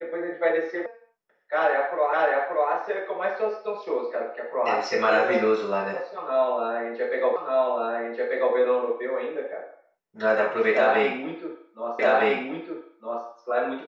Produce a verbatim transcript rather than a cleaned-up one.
depois a gente vai descer. Cara, a Croácia, a Croácia é que eu mais estou ansioso, cara, porque a Croácia... Deve ser maravilhoso lá, né? Sensacional lá, a gente vai pegar o não, lá, a gente vai pegar o verão europeu ainda, cara. Não, dá pra aproveitar bem. Muito, nossa, aproveitar bem. Muito, nossa, lá é muito